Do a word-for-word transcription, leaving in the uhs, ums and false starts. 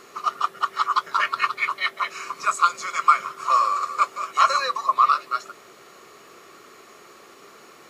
じゃあさんじゅうねんまえだ。あれで僕は学びました。